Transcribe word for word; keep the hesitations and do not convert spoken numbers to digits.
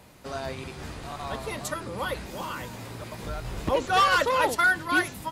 I can't turn right. Why? Oh God! I turned right.